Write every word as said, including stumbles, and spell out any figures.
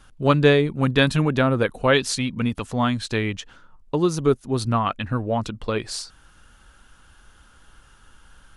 One day, when Denton went down to that quiet seat beneath the flying stage, Elizabeth was not in her wonted place.